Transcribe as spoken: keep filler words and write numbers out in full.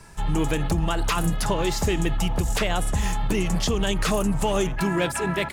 Nur wenn du mal antäuschst, Filme, die du fährst, bilden schon ein Konvoi. Du rappst in der